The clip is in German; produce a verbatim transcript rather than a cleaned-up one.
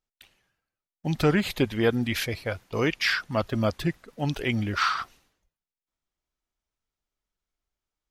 Unterrichtet werden die Fächer Deutsch, Mathematik und Englisch.